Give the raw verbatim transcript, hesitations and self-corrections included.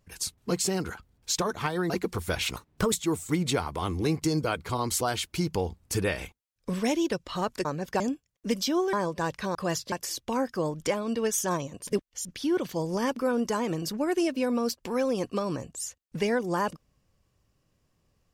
candidates, like Sandra. Start hiring like a professional. Post your free job on linkedin dot com slash people today. Ready to pop the I've got the Jeweler Isle dot com question sparkle down to a science. It's beautiful lab-grown diamonds worthy of your most brilliant moments. Their lab